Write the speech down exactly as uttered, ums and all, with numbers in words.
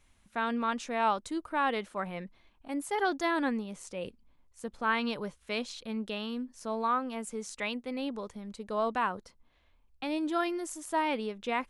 found Montreal too crowded for him, and settled down on the estate, supplying it with fish and game so long as his strength enabled him to go about, and enjoying the society of Jack